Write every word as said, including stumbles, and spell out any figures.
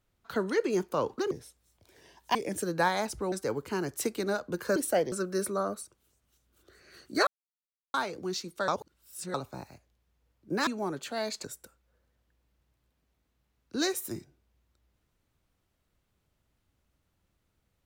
Caribbean folk. Let me get into the diaspora that were kind of ticking up because of this loss. Y'all quiet when she first qualified. Now you want to trash sister. Listen.